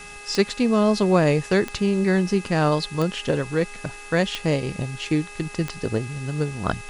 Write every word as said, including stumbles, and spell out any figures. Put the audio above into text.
Sixty miles away, thirteen Guernsey cows munched at a rick of fresh hay and chewed contentedly in the moonlight.